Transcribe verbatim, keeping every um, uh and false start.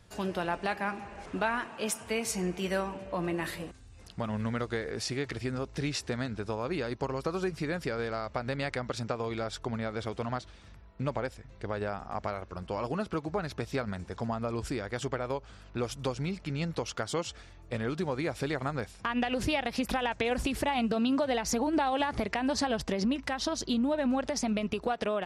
Junto a la placa va este sentido homenaje. Bueno, un número que sigue creciendo tristemente todavía, y por los datos de incidencia de la pandemia que han presentado hoy las comunidades autónomas, no parece que vaya a parar pronto. Algunas preocupan especialmente, como Andalucía, que ha superado los dos mil quinientos casos en el último día. Celia Hernández. Andalucía registra la peor cifra en domingo de la segunda ola, acercándose a los tres mil casos y nueve muertes en veinticuatro horas.